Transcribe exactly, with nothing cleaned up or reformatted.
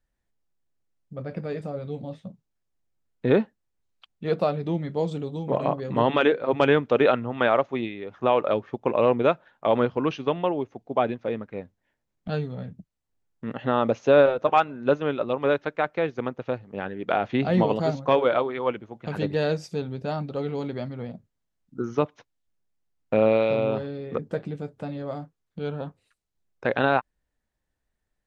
ما ده كده يقطع الهدوم اصلا. ايه؟ يقطع الهدوم، يبوظ الهدوم اللي هم ما ما بياخدوها. هم ليه هم ليهم طريقه ان هم يعرفوا يخلعوا او يفكوا الالارم ده، او ما يخلوش يزمر ويفكوه بعدين في اي مكان. ايوه ايوه. م، احنا بس طبعا لازم الالارم ده يتفك على الكاش زي ما انت فاهم، يعني بيبقى فيه ايوه مغناطيس فاهمك. قوي قوي هو اللي بيفك ففي الحاجه دي. جهاز في البتاع عند الراجل هو اللي بيعمله يعني. بالظبط. طب أه... ب- والتكلفة التانية بقى غيرها؟ طيب انا